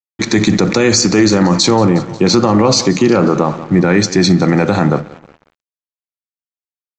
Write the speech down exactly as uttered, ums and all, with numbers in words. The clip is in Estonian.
tekitab täiesti teise emotsiooni ja seda on raske kirjeldada, mida Eesti esindamine tähendab.